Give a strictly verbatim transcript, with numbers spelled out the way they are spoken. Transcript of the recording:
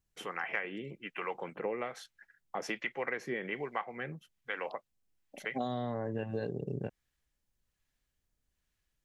personaje ahí y tú lo controlas, así tipo Resident Evil más o menos, de los... ¿sí? Ah, ya, ya, ya, ya.